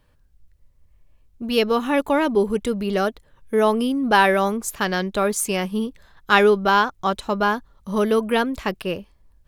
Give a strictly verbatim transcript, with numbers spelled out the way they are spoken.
ব্যৱহাৰ কৰা বহুতো বিলত ৰঙীন বা ৰং স্থানান্তৰ চিয়াঁহী আৰু বা অথবা হলোগ্ৰাম থাকে।